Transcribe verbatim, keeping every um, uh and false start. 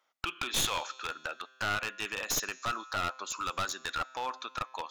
Tutto il software da adottare deve essere valutato sulla base del rapporto tra costo